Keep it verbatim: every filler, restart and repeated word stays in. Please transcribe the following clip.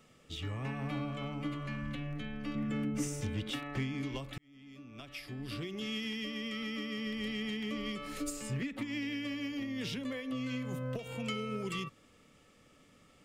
Я світила ти на чужині, світи ж мені в похмурі